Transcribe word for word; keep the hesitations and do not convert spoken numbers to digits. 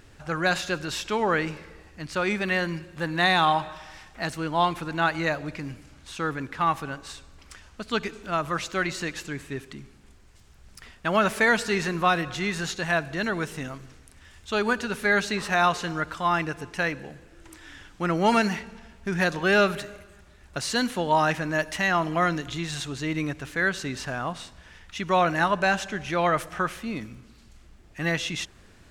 the rest of the story. And so even in the now, as we long for the not yet, we can serve in confidence. Let's look at uh, verse thirty-six through fifty. Now one of the Pharisees invited Jesus to have dinner with him. So he went to the Pharisee's house and reclined at the table. When a woman who had lived a sinful life in that town learned that Jesus was eating at the Pharisee's house, she brought an alabaster jar of perfume. And as she